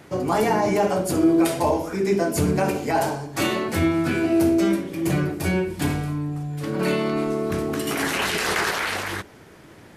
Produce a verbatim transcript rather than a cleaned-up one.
Моя я танцую как Бог, и ты танцуй как я.